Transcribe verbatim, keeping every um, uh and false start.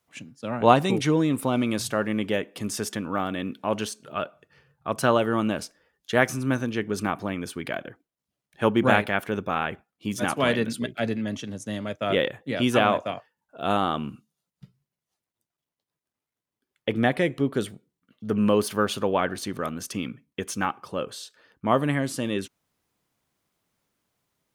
options. All right. Well, I think cool. Julian Fleming is starting to get consistent run, and I'll just uh, I'll tell everyone this: Jackson Smith-Njigba was not playing this week either. He'll be right. back after the bye. He's That's not why playing I didn't this week. I didn't mention his name. I thought, yeah, yeah, yeah he's out. I thought. Um, Emeka Egbuka's the most versatile wide receiver on this team. It's not close. Marvin Harrison is